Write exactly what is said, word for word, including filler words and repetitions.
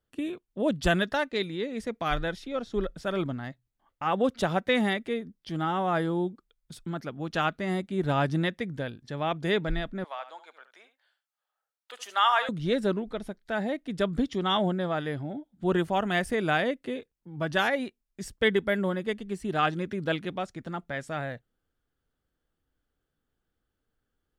कि वो जनता के लिए इसे पारदर्शी और सरल बनाए। आ, वो चाहते हैं कि चुनाव आयोग मतलब वो चाहते हैं कि राजनीतिक दल जवाबदेह बने अपने वादों के प्रति। तो चुनाव आयोग ये जरूर कर सकता है कि जब भी चुनाव होने वाले हों वो रिफॉर्म ऐसे लाए कि बजाय इस पे डिपेंड होने के कि किसी राजनीतिक दल के पास कितना पैसा है,